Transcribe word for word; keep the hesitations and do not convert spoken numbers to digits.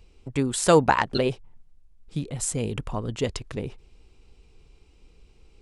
do so badly," he essayed apologetically.